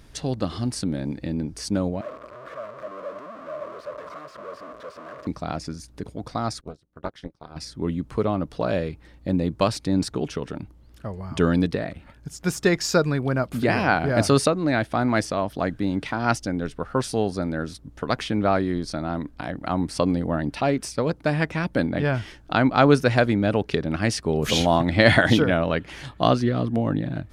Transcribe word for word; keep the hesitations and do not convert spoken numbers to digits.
told the huntsman in Snow White. Classes, the whole class was a production class where you put on a play and they bust in school children. Oh, wow. During the day. It's the stakes suddenly went up for yeah. you. Yeah. And so suddenly I find myself like being cast and there's rehearsals and there's production values and I'm I, I'm suddenly wearing tights. So what the heck happened? Like, yeah. I'm I was the heavy metal kid in high school with the long hair, sure. you know, like Ozzy Osbourne, yeah.